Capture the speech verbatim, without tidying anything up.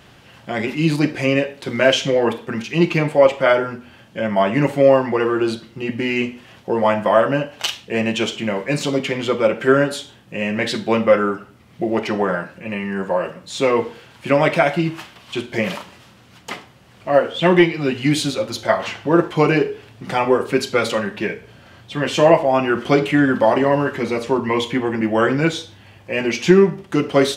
And I can easily paint it to mesh more with pretty much any camouflage pattern in my uniform, whatever it is need be, or my environment. And it just, you know, instantly changes up that appearance and makes it blend better with what you're wearing and in your environment. So if you don't like khaki, just paint it. All right, so now we're getting into the uses of this pouch, where to put it and kind of where it fits best on your kit. So we're gonna start off on your plate carrier, your body armor, because that's where most people are gonna be wearing this. And there's two good places